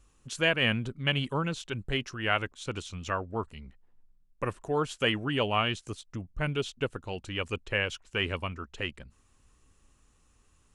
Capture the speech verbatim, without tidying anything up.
To that end, many earnest and patriotic citizens are working, but of course they realize the stupendous difficulty of the task they have undertaken.